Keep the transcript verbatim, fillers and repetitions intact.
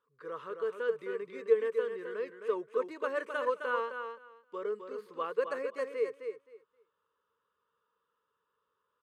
ग्राहकाचा देणगी देण्याचा निर्णय चौकटी बाहेरचा होता, परंतु स्वागत आहे त्याचे.